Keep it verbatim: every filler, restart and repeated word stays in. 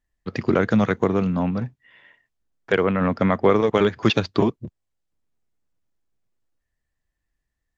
particular que no recuerdo el nombre, pero bueno, en lo que me acuerdo, ¿cuál escuchas tú?